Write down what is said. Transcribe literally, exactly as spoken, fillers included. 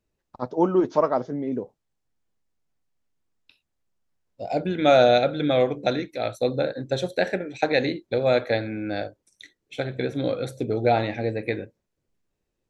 هتقول له يتفرج على فيلم ايه له؟ قبل ما قبل ما ارد عليك على السؤال ده، انت شفت اخر حاجه ليه اللي هو كان، مش فاكر كان اسمه قسط بيوجعني حاجه زي كده؟